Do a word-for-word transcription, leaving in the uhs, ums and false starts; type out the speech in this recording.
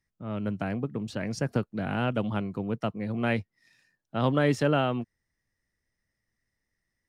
uh, nền tảng bất động sản xác thực đã đồng hành cùng với tập ngày hôm nay. Uh, hôm nay sẽ là